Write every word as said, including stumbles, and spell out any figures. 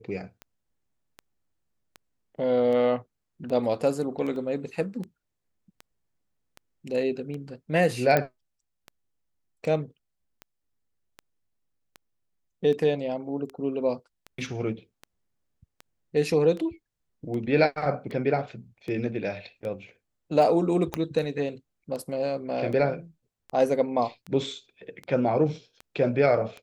يعني. آه ده معتزل وكل الجماهير بتحبه؟ ده ايه ده؟ مين ده؟ ماشي لا كمل. ايه تاني يا عم؟ قول الكلو اللي بعد. شهرته ايه شهرته؟ وبيلعب كان بيلعب في, في النادي الاهلي. يلا لا قول قول الكلو التاني تاني بس ما, كان ما, بيلعب ما عايز اجمعه. بص كان معروف، كان بيعرف